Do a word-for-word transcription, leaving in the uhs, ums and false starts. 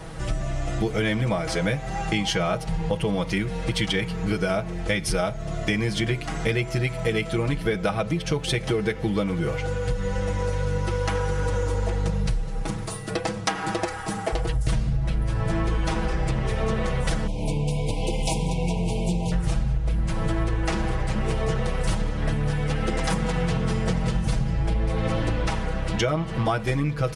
Bu önemli malzeme, inşaat, otomotiv, içecek, gıda, ecza, denizcilik, elektrik, elektronik ve daha birçok sektörde kullanılıyor. Cam, maddenin katı